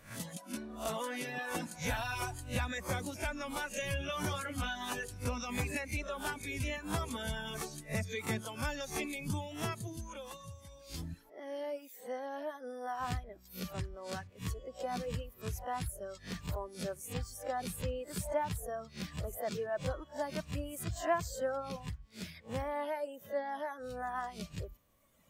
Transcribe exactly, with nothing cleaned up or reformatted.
Oh yeah, ya, ya me está gustando más de lo normal. Todos mis sentidos van pidiendo más. Esto hay que tomarlo sin ningún apuro. Eighth line, from the wagon to the gallery, he feels back so. On the stage, just gotta see the steps so. Like that beer, I look like a piece of trash show. Eighth line.